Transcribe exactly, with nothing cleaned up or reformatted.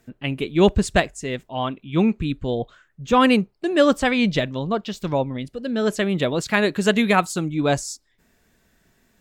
and get your perspective on young people joining the military in general, not just the Royal Marines, but the military in general. It's kind of because I do have some U S